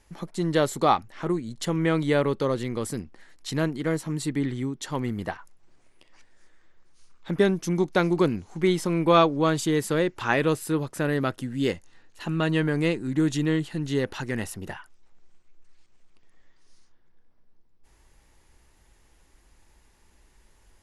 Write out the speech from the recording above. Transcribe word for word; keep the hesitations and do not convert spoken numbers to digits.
확진자 수가 하루 이천 명 이하로 떨어진 것은 지난 일월 삼십일 이후 처음입니다. 한편 중국 당국은 후베이성과 우한시에서의 바이러스 확산을 막기 위해 삼만여 명의 의료진을 현지에 파견했습니다.